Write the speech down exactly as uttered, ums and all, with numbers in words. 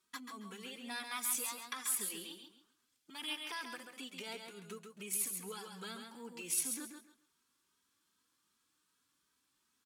membeli nanas yang asli, mereka bertiga duduk di sebuah bangku di sudut